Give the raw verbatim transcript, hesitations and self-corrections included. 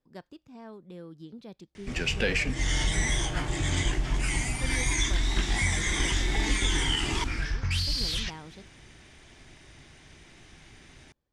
gặp tiếp theo đều diễn ra trực tuyến. Các nhà lãnh đạo sẽ